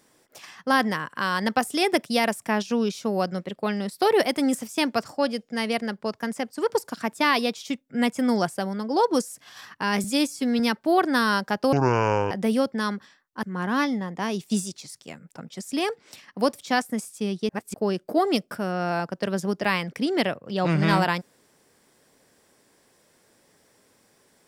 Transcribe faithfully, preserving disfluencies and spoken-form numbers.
Ладно, а напоследок я расскажу еще одну прикольную историю. Это не совсем подходит, наверное, под концепцию выпуска, хотя я чуть-чуть натянула сову на глобус. А, здесь у меня порно, которое дает нам а, морально, да, и физически в том числе. Вот, в частности, есть такой комик, э, которого зовут Райан Кример, я упоминала Мгм. ранее.